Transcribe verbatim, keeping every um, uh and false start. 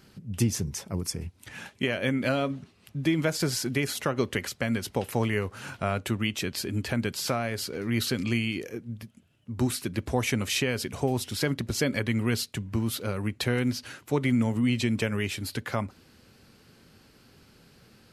decent, I would say. Yeah, and um, the investors, they've struggled to expand its portfolio uh, to reach its intended size. Uh, recently, uh, boosted the portion of shares it holds to seventy percent, adding risk to boost uh, returns for the Norwegian generations to come.